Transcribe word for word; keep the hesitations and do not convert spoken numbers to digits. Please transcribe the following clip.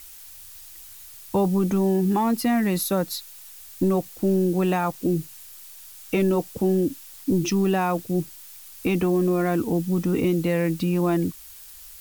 Obudu Mountain Resort nokkungulaku e nokkun julaku e dow noral Obudu e nder diwan